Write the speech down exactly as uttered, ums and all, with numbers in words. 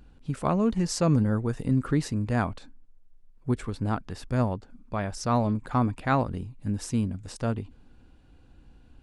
He followed his summoner with increasing doubt, which was not dispelled by a solemn comicality in the scene of the study.